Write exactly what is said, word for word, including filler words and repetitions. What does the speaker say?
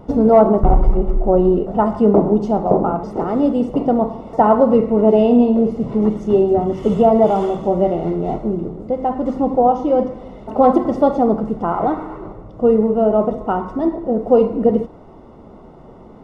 norme takve koji prati i omogućava ovako stanje, da ispitamo stavove i poverenje u institucije i ono što je generalno poverenje u ljude. Tako da smo pošli od koncepta socijalnog kapitala koji je uveo Robert Putnam, koji ga